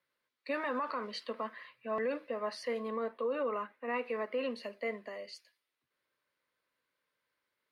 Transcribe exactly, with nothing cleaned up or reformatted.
Kümme magamistuba ja olümpiabasseini mõõtu ujula räägivad ilmselt enda eest.